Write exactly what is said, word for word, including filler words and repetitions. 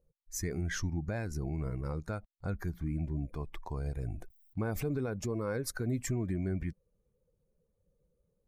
se înșurubează una în alta, alcătuind un tot coerent. Mai aflăm de la John Iles că niciunul din membrii